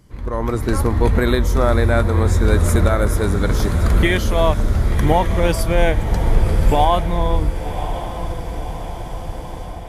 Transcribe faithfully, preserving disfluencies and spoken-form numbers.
Promrzli smo poprilično, ali nadamo se da će se danas sve završiti. Kiša, mokro je sve, hladno.